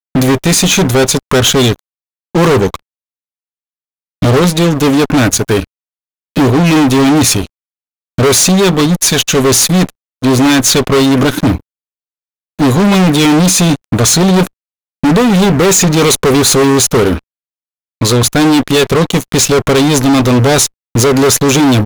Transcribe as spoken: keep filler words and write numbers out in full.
дві тисячі двадцять перший рік. Уривок. Розділ дев'ятнадцятий. Ігумен Діонісій. Росія боїться, що весь світ дізнається про її брехню. Ігумен Діонісій Васильєв у довгій бесіді розповів свою історію. За останні п'ять років після переїзду на Донбас задля служіння